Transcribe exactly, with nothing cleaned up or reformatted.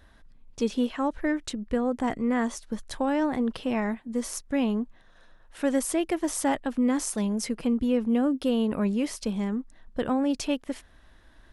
Did he help her to build that nest with toil and care this spring, for the sake of a set of nestlings who can be of no gain or use to him, but only take the